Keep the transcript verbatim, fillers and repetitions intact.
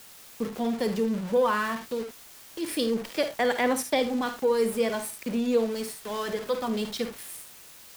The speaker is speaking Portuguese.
por conta de um boato. Enfim, o que elas pegam uma coisa e elas criam uma história totalmente